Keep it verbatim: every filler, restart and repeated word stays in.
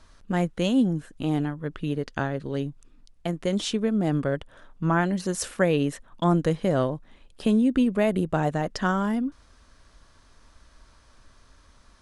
"My things," Anna repeated idly. And then she remembered Marner's phrase on the hill, "Can you be ready by that time?"